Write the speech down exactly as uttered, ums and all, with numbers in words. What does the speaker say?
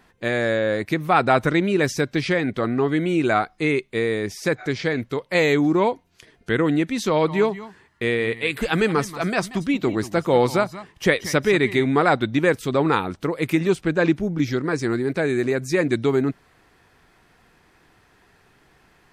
eh, che va da tremilasettecento a novemilasettecento euro per ogni episodio. Eh, e a me, a me ha stupito questa cosa, cioè sapere che un malato è diverso da un altro e che gli ospedali pubblici ormai siano diventati delle aziende dove non